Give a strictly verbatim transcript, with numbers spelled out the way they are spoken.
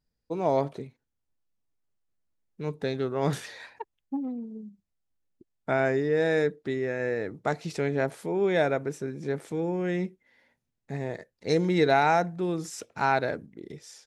O norte. Não tem do norte. Hum. Aí é, pi- é. Paquistão já foi, Arábia Saudita já foi. É, Emirados Árabes.